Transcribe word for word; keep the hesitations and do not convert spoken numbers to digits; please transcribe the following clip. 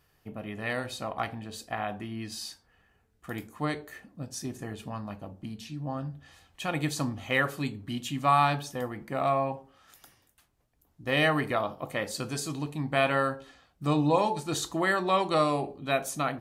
anybody there. So I can just add these pretty quick. Let's see if there's one like a beachy one. I'm trying to give some hair fleek beachy vibes. There we go. There we go. Okay, so this is looking better. The logo, the square logo, that's not